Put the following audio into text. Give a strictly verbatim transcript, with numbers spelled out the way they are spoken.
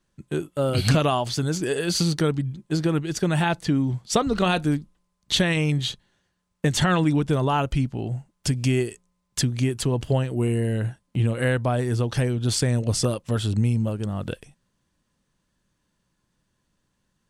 uh, cutoffs, and this this is going to be it's going to it's going to have to something's going to have to change internally within a lot of people to get to get to a point where, you know, everybody is okay with just saying what's up versus me mugging all day.